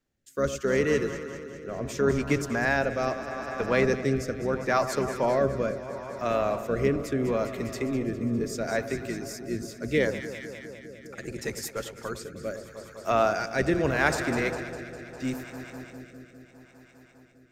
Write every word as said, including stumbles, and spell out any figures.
frustrated. You know, I'm sure he gets mad about the way that things have worked out so far, but uh, for him to uh, continue to do this, I think is, is again, I think it takes a special person. But uh, I did want to ask you, Nick, do you